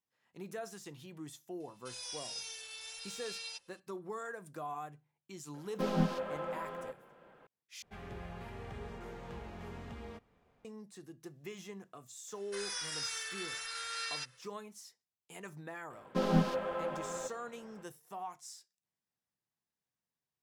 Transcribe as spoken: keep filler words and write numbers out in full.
And he does this in Hebrews four, verse twelve. He says that the word of God is living and active, to the division of soul and of spirit, of joints and of marrow, and discerning the thoughts